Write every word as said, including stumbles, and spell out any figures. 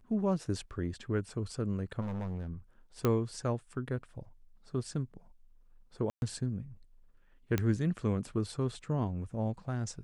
Who was this priest who had so suddenly come among them, so self-forgetful, so simple, so unassuming, yet whose influence was so strong with all classes?